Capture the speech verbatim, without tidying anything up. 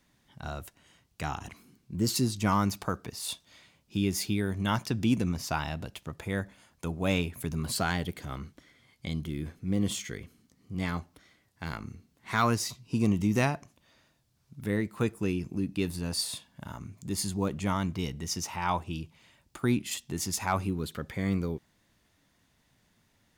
of God. This is John's purpose. He is here not to be the Messiah, but to prepare the way for the Messiah to come and do ministry. Now, um, how is he going to do that? Very quickly, Luke gives us, um, this is what John did. This is how he preached. This is how he was preparing the